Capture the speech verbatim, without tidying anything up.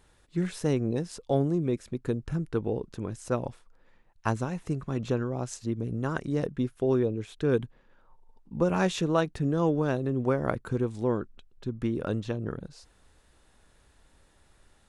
Your saying this only makes me contemptible to myself, as I think my generosity may not yet be fully understood, but I should like to know when and where I could have learnt to be ungenerous.